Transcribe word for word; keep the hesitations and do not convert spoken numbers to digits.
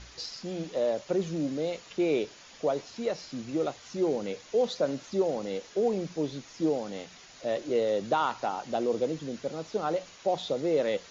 si eh, presume che qualsiasi violazione o sanzione o imposizione eh, eh, data dall'organismo internazionale possa avere